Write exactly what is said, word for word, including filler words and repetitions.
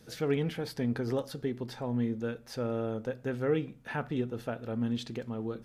It's very interesting because lots of people tell me that, uh, that they're very happy at the fact that I managed to get my work